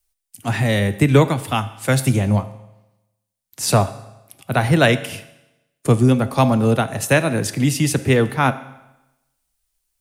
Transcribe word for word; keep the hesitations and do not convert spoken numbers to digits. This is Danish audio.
Og det lukker fra første januar. Så, og der er heller ikke på at vide, om der kommer noget, der erstatter det. Jeg skal lige sige, at P R U Card